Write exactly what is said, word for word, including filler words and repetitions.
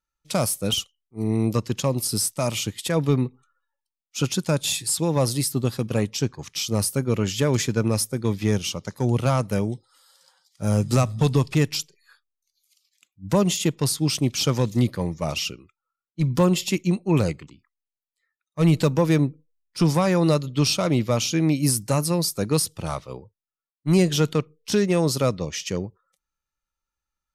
czas też dotyczący starszych. Chciałbym przeczytać słowa z listu do Hebrajczyków, trzynastego rozdziału, siedemnastego wiersza, taką radę dla podopiecznych. Bądźcie posłuszni przewodnikom waszym i bądźcie im ulegli. Oni to bowiem czuwają nad duszami waszymi i zdadzą z tego sprawę. Niechże to czynią z radością,